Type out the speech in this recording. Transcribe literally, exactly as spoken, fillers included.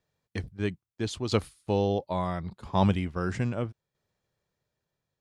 if the this was a full-on comedy version of